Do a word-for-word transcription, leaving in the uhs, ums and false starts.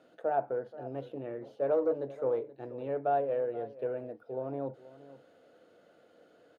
trappers, and missionaries settled in Detroit and nearby areas during the colonial